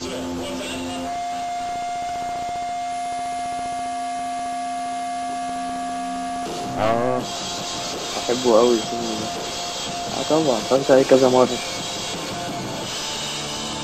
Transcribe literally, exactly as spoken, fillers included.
اه بحبه قوي الفيلم ده. اه طبعا فرنسا اي كذا مرة.